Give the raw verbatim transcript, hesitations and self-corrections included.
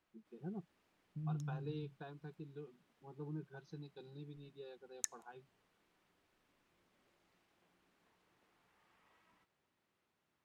ठीक है ना। और पहले एक टाइम था कि लो- मतलब उन्हें घर से निकलने भी नहीं दिया जाता था, या पढ़ाई